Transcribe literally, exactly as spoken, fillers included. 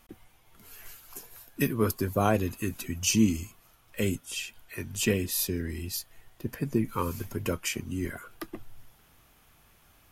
It was divided into G, H, and J series depending on the production year.